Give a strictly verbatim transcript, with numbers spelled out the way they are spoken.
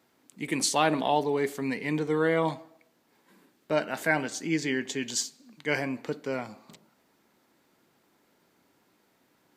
You can slide them all the way from the end of the rail, but I found it's easier to just go ahead and put the